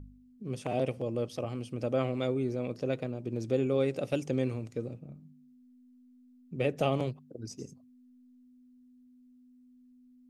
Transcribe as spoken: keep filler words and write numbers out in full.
مش عارف والله بصراحة، مش متابعهم قوي زي ما قلت لك. انا بالنسبة لي اللي هو ايه، اتقفلت منهم كده، ف- بعدت عنهم خالص يعني.